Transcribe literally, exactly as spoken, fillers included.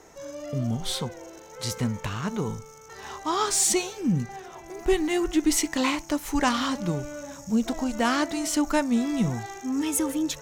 Um moço? Desdentado? Ah, sim! Um pneu de bicicleta furado. Muito cuidado em seu caminho. Mas eu vim de